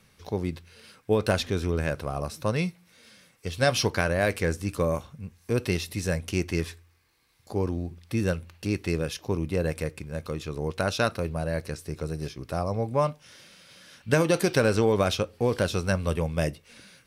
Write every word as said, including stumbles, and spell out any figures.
Covid oltás közül lehet választani, és nem sokára elkezdik a öt és tizenkét év korú, tizenkét éves korú gyerekeknek is az oltását, ahogy már elkezdték az Egyesült Államokban, de hogy a kötelező olvás, oltás az nem nagyon megy.